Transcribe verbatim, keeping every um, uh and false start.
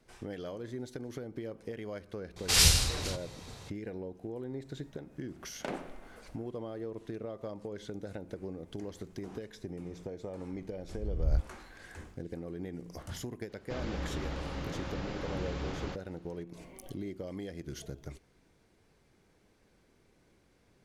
Meillä oli siinä sitten useampia eri vaihtoehtoja. Tämä hiirenloukku oli niistä sitten yksi. Muutama jouduttiin raakaan pois sen tähden, että kun tulostettiin teksti, niin niistä ei saanut mitään selvää. Eli ne oli niin surkeita käännöksiä. Ja sitten muutama jäi pois sen tähden, kun oli liikaa miehitystä. Että